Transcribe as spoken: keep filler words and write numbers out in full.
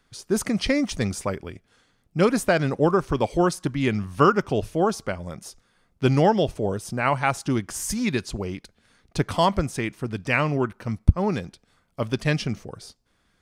This can change things slightly. Notice that in order for the horse to be in vertical force balance, the normal force now has to exceed its weight to compensate for the downward component of the tension force.